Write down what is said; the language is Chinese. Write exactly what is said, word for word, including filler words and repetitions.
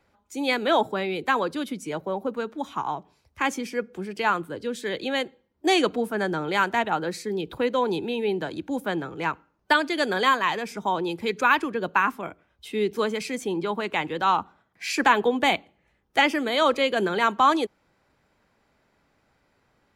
今年没有婚运，但我就去结婚，会不会不好？它其实不是这样子，就是因为那个部分的能量代表的是你推动你命运的一部分能量。当这个能量来的时候，你可以抓住这个 buffer 去做一些事情，你就会感觉到事半功倍。但是没有这个能量帮你，